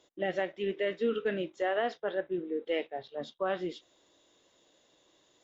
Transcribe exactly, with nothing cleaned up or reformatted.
Les activitats organitzades per les biblioteques, les quals disposen